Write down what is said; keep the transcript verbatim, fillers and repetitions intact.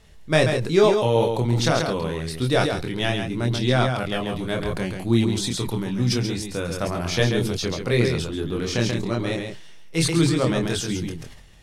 Beh, io ho cominciato e studiato i primi anni di magia, parliamo di un'epoca in cui un sito come Illusionist stava nascendo e faceva presa sugli adolescenti come me esclusivamente su internet.